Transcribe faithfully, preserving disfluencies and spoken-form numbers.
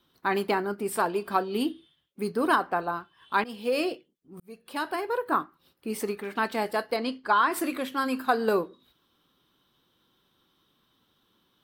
आणि त्यानं ती साली खाल्ली विदुरात आला. आणि हे विख्यात आहे बरं का, की श्रीकृष्णाच्या ह्याच्यात त्यांनी काय श्रीकृष्णाने खाल्लं.